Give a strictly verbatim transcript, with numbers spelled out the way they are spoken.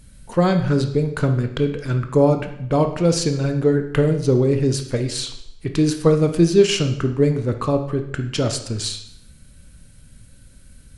Crime has been committed, and God, doubtless in anger, turns away his face. It is for the physician to bring the culprit to justice.